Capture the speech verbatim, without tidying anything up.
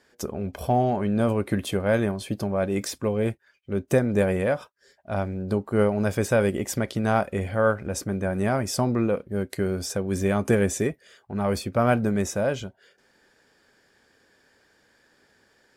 On prend une œuvre culturelle et ensuite on va aller explorer le thème derrière. Euh, donc euh, on a fait ça avec Ex Machina et Her la semaine dernière. Il semble euh, que ça vous ait intéressé. On a reçu pas mal de messages.